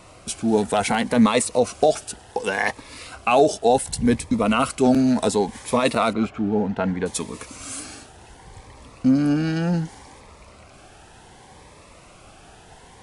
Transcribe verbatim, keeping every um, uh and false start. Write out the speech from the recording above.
Tour wahrscheinlich dann meist auch oft, äh, auch oft mit Übernachtung, also zwei Tagestour und dann wieder zurück. Hm.